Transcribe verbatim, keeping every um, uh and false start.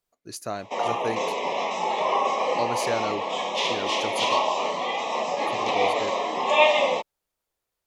this time, because I think obviously I know you know Jota got a couple of goals good.